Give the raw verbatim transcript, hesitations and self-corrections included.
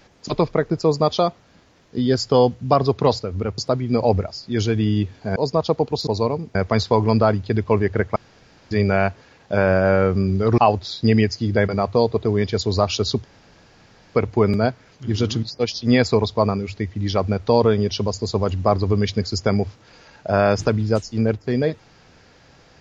Co to w praktyce oznacza? Jest to bardzo proste, wbrew stabilny obraz. Jeżeli oznacza po prostu pozorom, Państwo oglądali kiedykolwiek reklamy telewizyjne aut niemieckich, dajmy na to, to te ujęcia są zawsze super płynne i w rzeczywistości nie są rozkładane już w tej chwili żadne tory, nie trzeba stosować bardzo wymyślnych systemów stabilizacji inercyjnej.